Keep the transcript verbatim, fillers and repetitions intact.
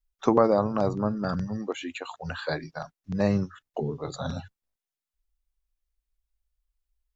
تو باید الان از من ممنون باشی که خونه خریدم، نه این غر بزنی.